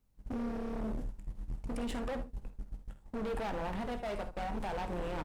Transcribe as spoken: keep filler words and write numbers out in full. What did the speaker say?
อืมจริงๆฉันก็คงดีกว่านะถ้าได้ไปกับแกตั้งแต่แรกนี้อ่ะ